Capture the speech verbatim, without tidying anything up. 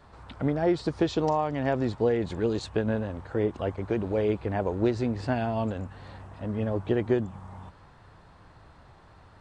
I mean, I used to fish along and have these blades really spinning and create like a good wake and have a whizzing sound and, and you know, get a good